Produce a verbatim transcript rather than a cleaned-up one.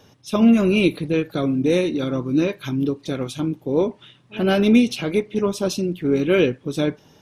성령이 그들 가운데 여러분을 감독자로 삼고 하나님이 자기 피로 사신 교회를 보살펴